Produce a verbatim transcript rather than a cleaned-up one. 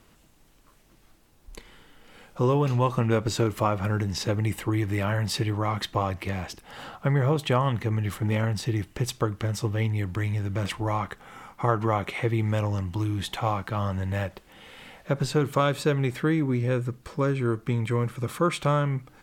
Hello and welcome to episode five hundred seventy-three of the Iron City Rocks podcast. I'm your host John, coming to you from the Iron City of Pittsburgh, Pennsylvania, bringing you the best rock, hard rock, heavy metal, and blues talk on the net. Episode five seventy-three, we have the pleasure of being joined for the first time